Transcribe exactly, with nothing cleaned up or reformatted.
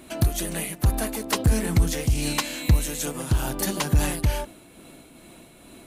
तुझे नहीं पता कि तू करे मुझे ये, मुझे जब हाथ लगाए